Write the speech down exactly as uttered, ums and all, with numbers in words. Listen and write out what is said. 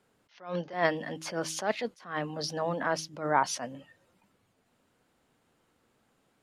from then until such a time was known as Barasan.